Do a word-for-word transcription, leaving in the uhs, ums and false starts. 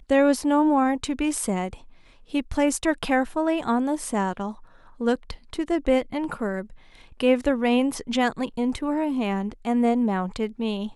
There was no more to be said. He placed her carefully on the saddle, looked to the bit and curb, gave the reins gently into her hand, and then mounted me.